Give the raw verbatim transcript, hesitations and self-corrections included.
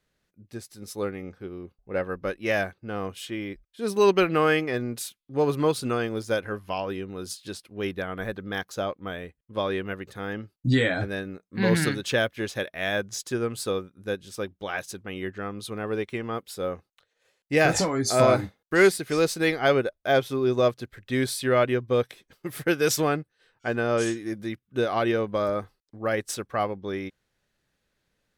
distance learning who, whatever. But yeah, no, she, she was a little bit annoying. And what was most annoying was that her volume was just way down. I had to max out my volume every time. Yeah. And then most mm-hmm. of the chapters had ads to them. So that just like blasted my eardrums whenever they came up. So yeah. That's always fun. Uh, Bruce, if you're listening, I would absolutely love to produce your audiobook for this one. I know the, the audio uh, rights are probably